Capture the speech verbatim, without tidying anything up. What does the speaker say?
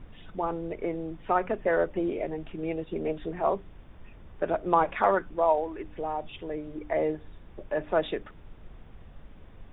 one in psychotherapy and in community mental health, but my current role is largely as associate